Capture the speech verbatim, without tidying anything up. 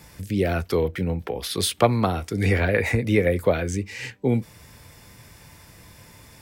avviato più non posso, spammato direi, direi quasi, un